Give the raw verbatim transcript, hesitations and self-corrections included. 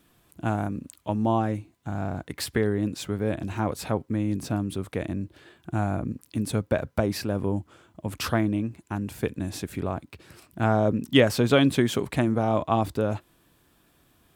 um, on my uh, experience with it and how it's helped me in terms of getting um, into a better base level of training and fitness, if you like. Um, yeah, so Zone two sort of came about after